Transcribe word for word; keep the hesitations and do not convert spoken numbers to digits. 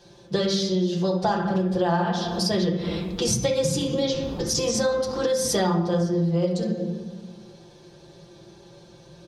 deixes voltar para trás, ou seja, que isso tenha sido mesmo uma decisão de coração, estás a ver? Tu